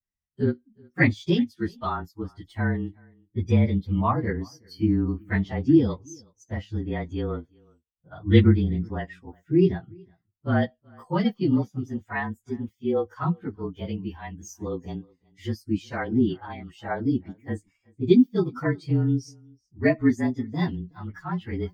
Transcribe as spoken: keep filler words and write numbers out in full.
The French state's response was to turn the dead into martyrs to French ideals, especially the ideal of uh, liberty and intellectual freedom. But quite a few Muslims in France didn't feel comfortable getting behind the slogan, Je suis Charlie, I am Charlie, because they didn't feel the cartoons represented them. On the contrary, they